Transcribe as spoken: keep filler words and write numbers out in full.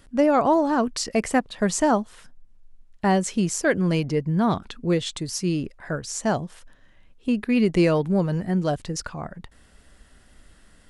They are all out except herself." As he certainly did not wish to see herself, he greeted the old woman and left his card.